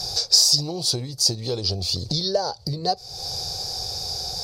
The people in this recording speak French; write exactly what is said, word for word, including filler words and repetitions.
sinon celui de séduire les jeunes filles. Il a une